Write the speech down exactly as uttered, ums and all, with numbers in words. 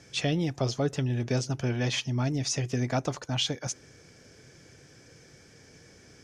Чаяния, позвольте мне любезно привлечь внимание всех делегатов к нашей